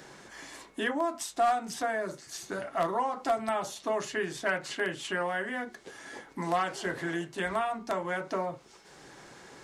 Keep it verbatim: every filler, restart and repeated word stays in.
И вот станция рота на сто шестьдесят шесть человек, младших лейтенантов, это